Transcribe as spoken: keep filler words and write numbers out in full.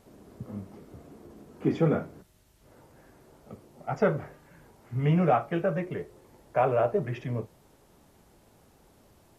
কিছু না। আচ্ছা, মিনুর আক্কেলটা দেখলে? কাল রাতে বৃষ্টির মধ্যে